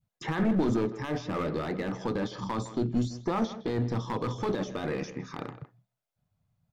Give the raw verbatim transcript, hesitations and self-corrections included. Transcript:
کمی بزرگتر شود و اگر خودش خواست و دوست داشت به انتخاب خودش برایش می‌خرم.